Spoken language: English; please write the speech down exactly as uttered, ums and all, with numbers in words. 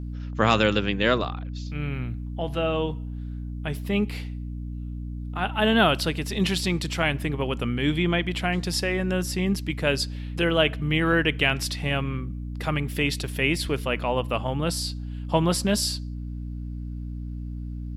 for how they're living their lives. Mm. Although, I think, I, I don't know, it's like it's interesting to try and think about what the movie might be trying to say in those scenes, because they're like mirrored against him coming face to face with like all of the homeless homelessness.